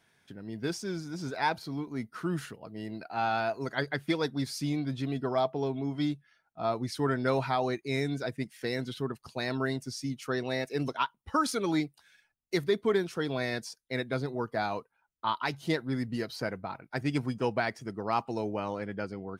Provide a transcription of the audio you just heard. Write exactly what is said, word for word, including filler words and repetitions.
I mean, this is this is absolutely crucial. I mean, uh, look, I, I feel like we've seen the Jimmy Garoppolo movie. Uh, we sort of know how it ends. I think fans are sort of clamoring to see Trey Lance. And look, I, personally, if they put in Trey Lance and it doesn't work out, uh, I can't really be upset about it. I think if we go back to the Garoppolo well and it doesn't work